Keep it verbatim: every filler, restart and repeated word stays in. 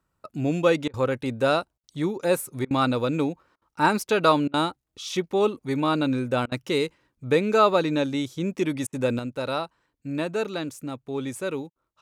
ಮುಂಬೈಗೆ ಹೊರಟಿದ್ದ ಯುಎಸ್ ವಿಮಾನವನ್ನು ಆಮ್ಸ್ಟರ್ಡ್ಯಾಮ್ನ ಶಿಪೋಲ್ ವಿಮಾನ ನಿಲ್ದಾಣಕ್ಕೆ ಬೆಂಗಾವಲಿನಲ್ಲಿ ಹಿಂತಿರುಗಿಸಿದ ನಂತರ ನೆದರ್ಲೆಂಡ್ಸ್ನ ಪೊಲೀಸರು